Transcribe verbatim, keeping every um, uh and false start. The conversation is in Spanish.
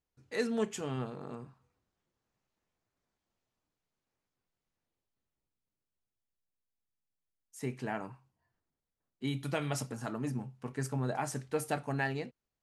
Es mucho. Sí, claro. Y tú también vas a pensar lo mismo, porque es como de, aceptó estar con alguien.